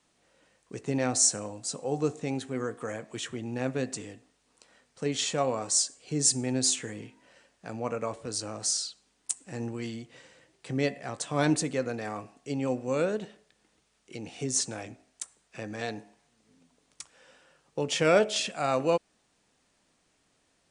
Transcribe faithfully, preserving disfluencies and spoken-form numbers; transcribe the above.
within ourselves all the things we regret which we never did. Please show us his ministry and what it offers us. And we commit our time together now in your word, in his name. Amen. Well, church, uh, well.